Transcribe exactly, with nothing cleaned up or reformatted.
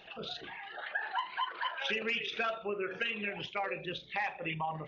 She reached up with her finger and started just tapping him on the